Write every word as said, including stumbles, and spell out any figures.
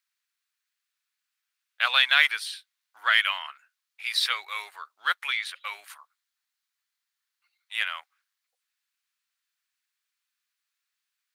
L A Knightus, right on. He's so over. Ripley's over. You know.